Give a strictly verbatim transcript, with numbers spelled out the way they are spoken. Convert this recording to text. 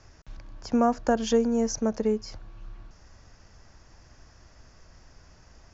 тьма вторжение смотреть